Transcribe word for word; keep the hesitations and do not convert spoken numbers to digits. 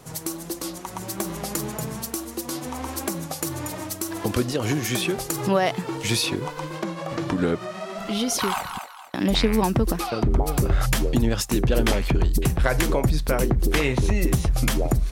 On peut dire juste Jussieu ? Ouais. Jussieu. Pull up. Jussieu. Lâchez-vous un peu, quoi. Université Pierre et Marie Curie. Radio Campus Paris. Et six.